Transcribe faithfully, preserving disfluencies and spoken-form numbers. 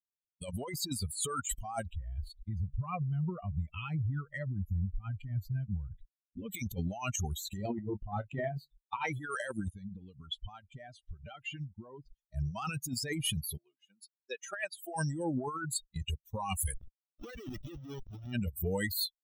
The Voices of Search podcast is a proud member of the I Hear Everything podcast network. Looking to launch or scale your podcast? I Hear Everything delivers podcast production, growth, and monetization solutions that transform your words into profit. Ready to give your brand a voice?